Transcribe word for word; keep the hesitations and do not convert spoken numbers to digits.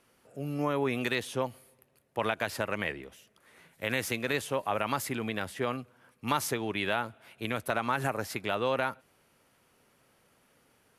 un nuevo ingreso por la calle Remedios. En ese ingreso habrá más iluminación, más seguridad y no estará más la recicladora